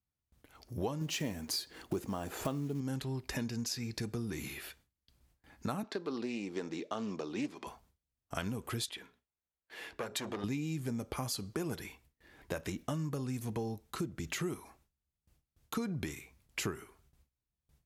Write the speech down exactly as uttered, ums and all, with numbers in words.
One chance with my fundamental tendency to believe. Not to believe in the unbelievable. I'm no Christian. But to believe in the possibility that the unbelievable could be true. Could be true.